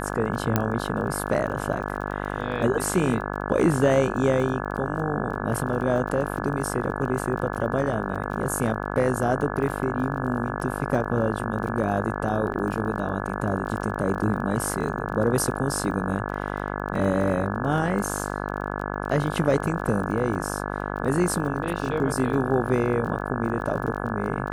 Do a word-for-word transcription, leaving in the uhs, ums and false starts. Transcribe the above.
impactos que a gente realmente não espera, saca? É, Mas assim, pois é, e aí como nessa madrugada até fui dormir cedo, acordei cedo pra trabalhar, né? E assim, apesar de eu preferir muito ficar acordado de madrugada e tal, hoje eu vou dar uma tentada de tentar ir dormir mais cedo. Bora ver se eu consigo, né? É, mas a gente vai tentando, e é isso. Mas é isso, mano. Fechou, inclusive eu vou ver uma comida e tal pra eu comer.